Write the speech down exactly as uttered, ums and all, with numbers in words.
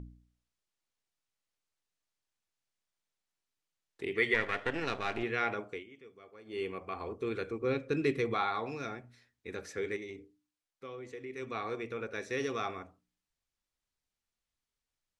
Thì bây giờ bà tính là bà đi ra đậu kỹ rồi bà quay về mà bà hỏi tôi là tôi có tính đi theo bà không rồi. Thì thật sự thì tôi sẽ đi theo bà bởi vì tôi là tài xế cho bà mà.